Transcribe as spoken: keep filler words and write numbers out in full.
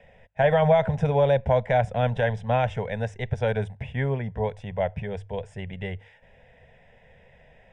Hey everyone, welcome to the World Lab Podcast. I'm James Marshall, and this episode is purely brought to you by Pure Sport C B D.